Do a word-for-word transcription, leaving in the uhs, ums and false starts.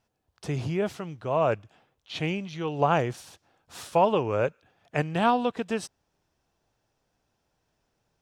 to hear from God, change your life, follow it, and now look at this.